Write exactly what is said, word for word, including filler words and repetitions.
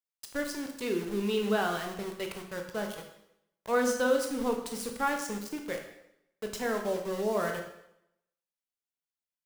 persons do who mean well and think they confer pleasure, or as those who hope to surprise some secret, the terrible reward